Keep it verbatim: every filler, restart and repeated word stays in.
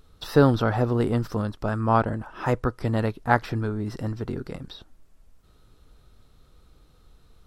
films are heavily influenced by modern, hyperkinetic action movies and video games.